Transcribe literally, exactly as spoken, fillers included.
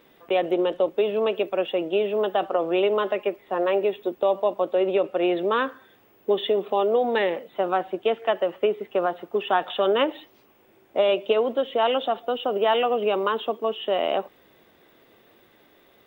ότι αντιμετωπίζουμε και προσεγγίζουμε τα προβλήματα και τις ανάγκες του τόπου από το ίδιο πρίσμα, που συμφωνούμε σε βασικές κατευθύνσεις και βασικούς άξονες ε, και ούτως ή άλλως αυτός ο διάλογος για μας, όπως ε,